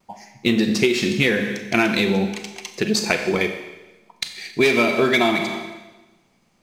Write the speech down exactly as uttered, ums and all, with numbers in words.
indentation here, and I'm able to just type away. We have an ergonomic